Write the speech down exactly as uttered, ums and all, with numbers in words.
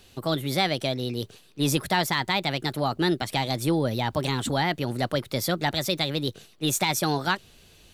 On conduisait avec euh, les, les, les écouteurs sur la tête avec notre Walkman parce qu'à la radio, il euh, n'y avait pas grand choix, puis on voulait pas écouter ça. Puis après ça, il est arrivé les, les stations rock.